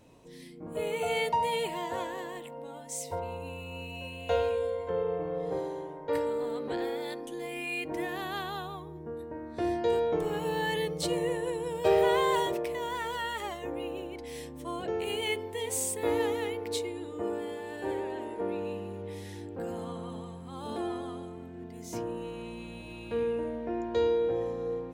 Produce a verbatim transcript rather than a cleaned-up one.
In the atmosphere, come and lay down the burden you have carried, for in this sanctuary, God is here.